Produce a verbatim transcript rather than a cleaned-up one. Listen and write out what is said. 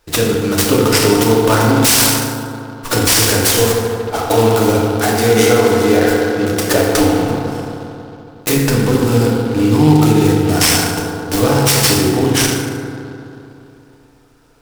Ведь это настолько, что у него понос, в конце концов, Аконкова одержал верх над котом. Это было много лет назад, двадцать или больше.